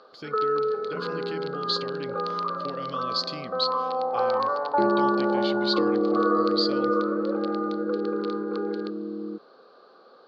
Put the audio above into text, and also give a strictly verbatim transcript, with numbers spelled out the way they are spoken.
think they're definitely capable of starting for M L S teams. Um, I don't think they should be starting for R S L.